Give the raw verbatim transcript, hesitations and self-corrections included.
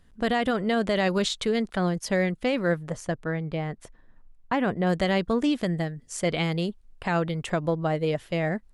But I don't know that I wish to influence her in favor of the supper and dance. I don't know that I believe in them," said Annie, cowed and troubled by the affair.